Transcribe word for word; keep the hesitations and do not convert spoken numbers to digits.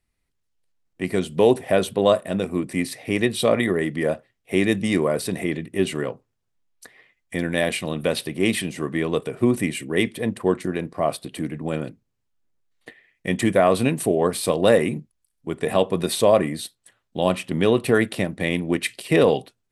because both Hezbollah and the Houthis hated Saudi Arabia, hated the U S, and hated Israel. International investigations reveal that the Houthis raped and tortured and prostituted women. In two thousand four, Saleh, with the help of the Saudis, launched a military campaign which killed